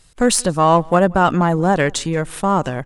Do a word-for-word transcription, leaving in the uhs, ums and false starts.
First of all, what about my letter to your father?